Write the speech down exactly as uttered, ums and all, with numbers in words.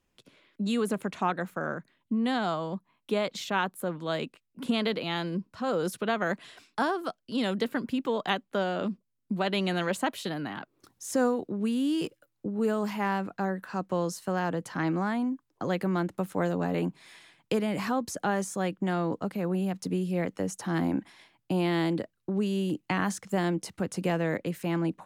you as a photographer know, get shots of like candid and posed, whatever, of, you know, different people at the wedding and the reception and that? So we will have our couples fill out a timeline like a month before the wedding. And it helps us like know, okay, we have to be here at this time. And we ask them to put together a family